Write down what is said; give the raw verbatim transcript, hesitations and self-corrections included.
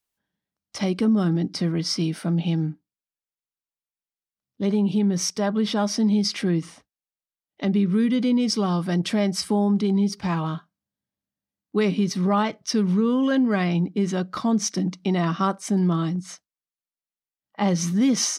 take a moment to receive from Him, letting Him establish us in His truth and be rooted in His love and transformed in His power, where His right to rule and reign is a constant in our hearts and minds. As this